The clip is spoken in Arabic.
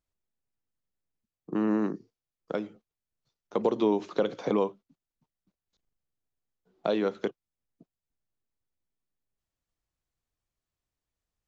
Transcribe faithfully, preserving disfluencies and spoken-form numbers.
امم. ايوه. كان برضه فكرة كانت حلوة أوي. ايوه فكرة.